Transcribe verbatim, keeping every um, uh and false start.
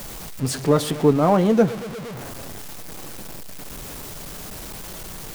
Não se classificou não ainda?